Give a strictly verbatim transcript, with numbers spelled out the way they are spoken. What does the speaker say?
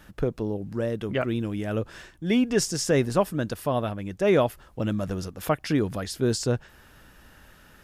purple or red or yep. green or yellow. Needless to say, this often meant a father having a day off when a mother was at the factory or vice versa.